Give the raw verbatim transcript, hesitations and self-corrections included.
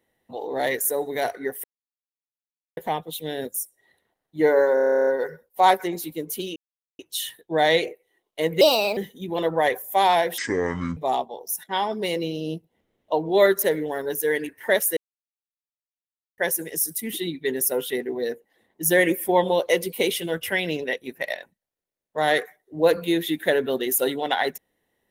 right? So we got your accomplishments, your five things you can teach, right? And then you want to write five baubles. How many awards have you won? Is there any impressive, impressive institution you've been associated with? Is there any formal education or training that you've had, right? What gives you credibility? So you want to